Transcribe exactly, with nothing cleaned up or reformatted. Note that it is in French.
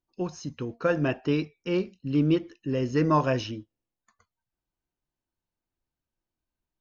aussitôt colmaté et limite les hémorragies.